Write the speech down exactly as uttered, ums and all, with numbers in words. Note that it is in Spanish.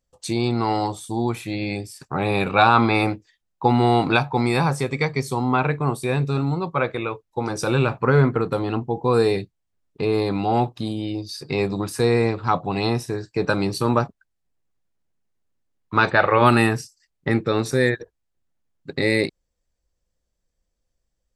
chinos, sushis, eh, ramen, como las comidas asiáticas que son más reconocidas en todo el mundo para que los comensales las prueben, pero también un poco de eh, mokis, eh, dulces japoneses, que también son bast- macarrones. Entonces, eh,